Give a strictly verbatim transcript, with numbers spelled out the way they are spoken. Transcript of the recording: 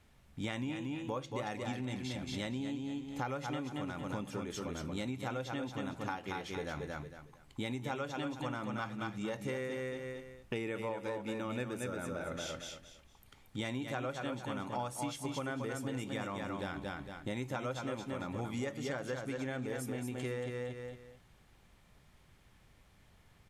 یعنی باش درگیر نمیشم، یعنی تلاش نمیکنم کنترلش کنم، یعنی تلاش نمیکنم تغییرش بدم، یعنی تلاش نمیکنم محدودیت غیر واقع بینانه بذارم براش، یعنی تلاش نمیکنم آسیش بکنم به اسم نگران بودن، یعنی تلاش نمیکنم هویتش ازش بگیرم به اسم اینی که